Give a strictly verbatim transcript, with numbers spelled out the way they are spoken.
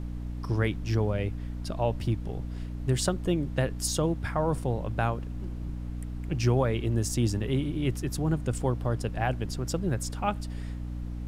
great joy to all people. There's something that's so powerful about joy in this season. It's it's one of the four parts of Advent, so it's something that's talked